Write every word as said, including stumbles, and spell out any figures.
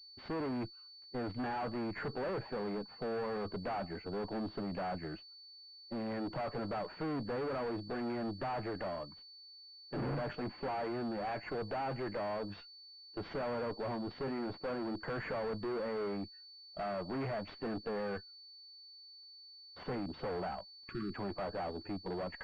City is now the triple A affiliate for the Dodgers, or the Oklahoma City Dodgers. And talking about food, they would always bring in Dodger dogs. And they would actually fly in the actual Dodger dogs to sell at Oklahoma City. And it's funny, when Kershaw would do a uh, rehab stint there, stadium sold out. twenty, twenty-five thousand people to watch